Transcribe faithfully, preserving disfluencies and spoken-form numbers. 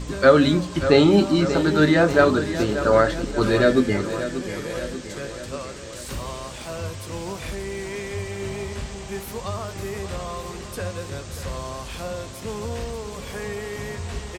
É o Link que tem e Sabedoria Zelda que tem, então acho que o poder é do Ganon.